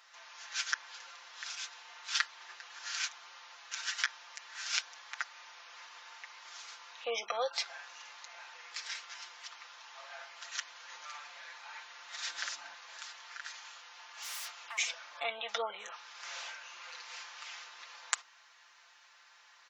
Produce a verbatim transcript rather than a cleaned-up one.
Here's a bullet. And you blow here.